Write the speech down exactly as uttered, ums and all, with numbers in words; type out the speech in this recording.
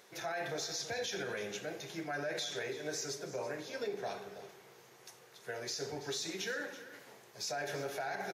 tied to a suspension arrangement to keep my legs straight and assist the bone in healing properly. It's a fairly simple procedure, aside from the fact that